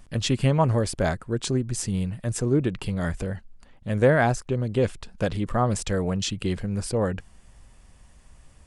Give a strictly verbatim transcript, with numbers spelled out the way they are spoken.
And she came on horseback, richly beseen, and saluted King Arthur, and there asked him a gift that he promised her when she gave him the sword.